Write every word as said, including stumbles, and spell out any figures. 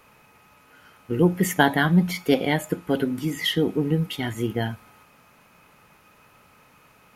Lopes war damit der erste portugiesische Olympiasieger.